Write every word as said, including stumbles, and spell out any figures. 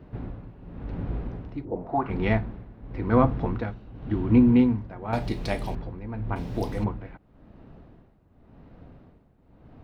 ที่ผมพูดอย่างเงี้ยถึงแม้ว่าผมจะอยู่นิ่งๆแต่ว่าจิตใจของผมนี่มันปั่นป่วนไปหมดเลยครับ